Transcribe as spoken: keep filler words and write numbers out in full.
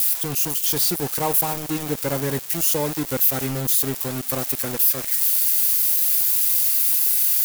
un successivo crowdfunding per avere più soldi per fare i mostri con i practical effect.